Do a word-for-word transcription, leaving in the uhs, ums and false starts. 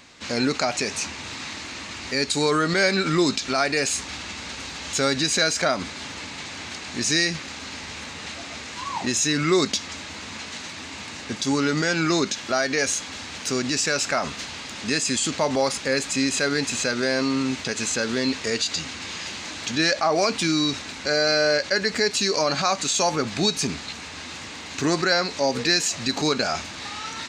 and look at it. It will remain loose like this till Jesus comes. You see? You see, load. It will remain load like this till Jesus comes. This is Superbox S T seven seven three seven H D. Today I want to uh, educate you on how to solve a booting problem of this decoder.